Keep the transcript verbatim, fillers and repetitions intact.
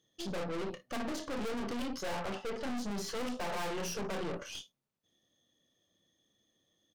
de buit també es podien utilitzar per fer transmissors de ràdio superiors.